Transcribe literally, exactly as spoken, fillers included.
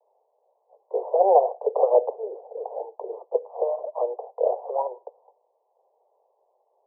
Besonders dekorativ sind die Spitze und der Schwanz.